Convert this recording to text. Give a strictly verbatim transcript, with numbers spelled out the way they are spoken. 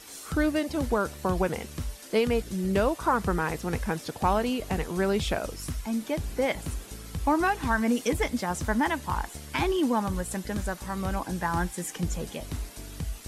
proven to work for women. They make no compromise when it comes to quality, and it really shows. And get this, Hormone Harmony isn't just for menopause. Any woman with symptoms of hormonal imbalances can take it.